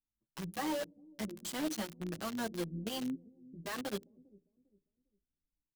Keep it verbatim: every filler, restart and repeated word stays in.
אבל אני חושבת שאנחנו מאוד מאוד רגילים גם ברגעים